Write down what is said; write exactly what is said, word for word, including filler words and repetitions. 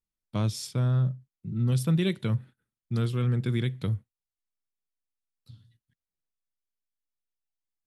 Pasa, no es tan directo, no es realmente directo.